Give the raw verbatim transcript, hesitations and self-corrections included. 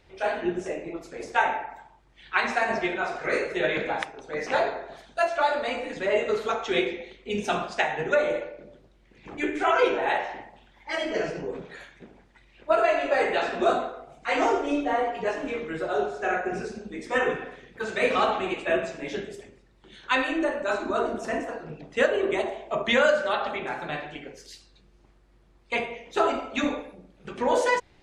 Try to do the same thing with space-time. Einstein has given us a great theory of classical space-time. Let's try to make these variables fluctuate in some standard way. You try that, and it doesn't work. What do I mean by it doesn't work? I don't mean that it doesn't give results that are consistent with the experiment, because it's very hard to make experiments to measure these things. I mean that it doesn't work in the sense that the theory you get appears not to be mathematically consistent. Okay, so you, the process